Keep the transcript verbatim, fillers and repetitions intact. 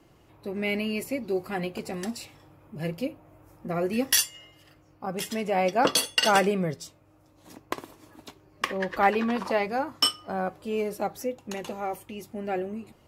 तो मैंने ये से दो खाने के चम्मच भर के डाल दिया। अब इसमें जाएगा काली मिर्च। तो काली मिर्च जाएगा आपके हिसाब से, मैं तो हाफ टी स्पून डालूंगी